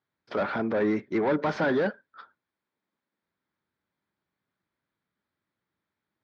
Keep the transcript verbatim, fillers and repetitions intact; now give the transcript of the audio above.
trabajando ahí. Igual pasa allá.